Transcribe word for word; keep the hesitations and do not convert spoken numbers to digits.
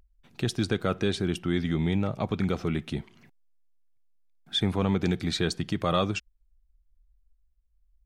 και στις δεκατέσσερις του ίδιου μήνα από την Καθολική. Σύμφωνα με την εκκλησιαστική παράδοση,